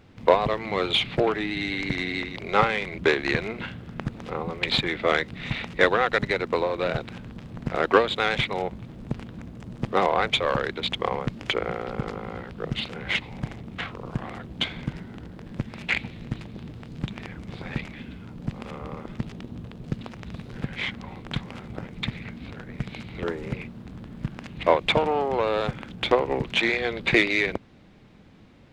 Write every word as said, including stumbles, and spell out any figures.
Bottom was forty-nine billion. Well, let me see if I, yeah, we're not going to get it below that. Uh, gross national, no, I'm sorry, just a moment. Uh, gross national product. Damn thing. Uh, national nineteen thirty-three. Oh, total, uh, total G N P and